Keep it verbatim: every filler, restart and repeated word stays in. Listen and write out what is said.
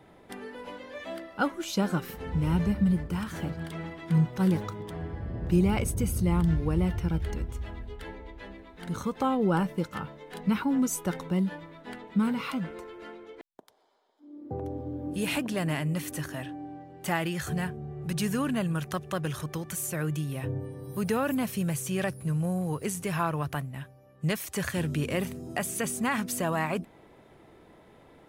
أو شغف نابع من الداخل منطلق بلا استسلام ولا تردد، بخطى واثقة نحو مستقبل ما له حد. يحق لنا أن نفتخر تاريخنا بجذورنا المرتبطة بالخطوط السعودية ودورنا في مسيرة نمو وازدهار وطننا. نفتخر بإرث أسسناه بسواعد